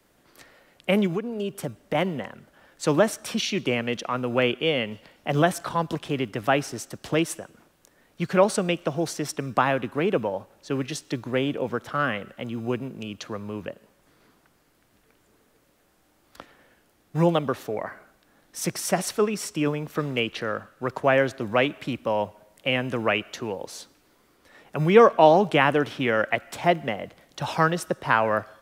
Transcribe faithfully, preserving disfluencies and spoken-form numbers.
And you wouldn't need to bend them, so less tissue damage on the way in and less complicated devices to place them. You could also make the whole system biodegradable, so it would just degrade over time and you wouldn't need to remove it. Rule number four, successfully stealing from nature requires the right people and the right tools. And we are all gathered here at TEDMed to harness the power